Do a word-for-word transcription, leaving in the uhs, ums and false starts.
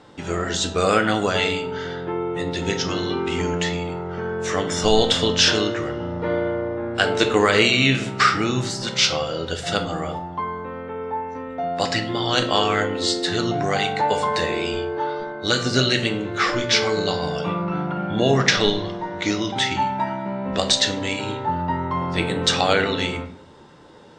Rivers burn away individual beauty from thoughtful children, and the grave proves the child ephemeral. But in my arms till break of day, let the living creature lie, mortal, guilty, but to me the entirely